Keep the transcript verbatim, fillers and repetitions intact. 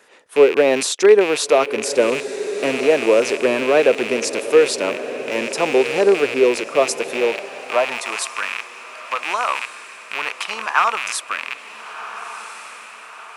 for it ran straight over stock and stone, and the end was it ran right up against a fir stump and tumbled head over heels across the field right into a spring. But lo, when it came out of the spring,